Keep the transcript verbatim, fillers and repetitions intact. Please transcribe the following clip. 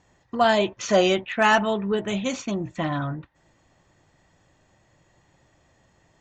Like, say, it traveled with a hissing sound.